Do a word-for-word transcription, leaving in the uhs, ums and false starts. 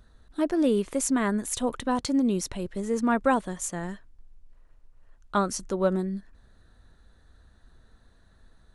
"I believe this man that's talked about in the newspapers is my brother, sir," answered the woman.